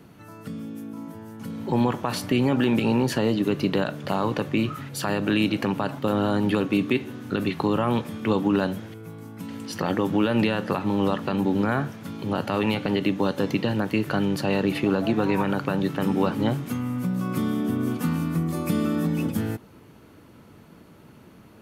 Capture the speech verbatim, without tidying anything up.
Umur pastinya belimbing ini saya juga tidak tahu, tapi saya beli di tempat penjual bibit lebih kurang dua bulan. Setelah dua bulan dia telah mengeluarkan bunga. Nggak tahu ini akan jadi buah atau tidak, nanti akan saya review lagi bagaimana kelanjutan buahnya.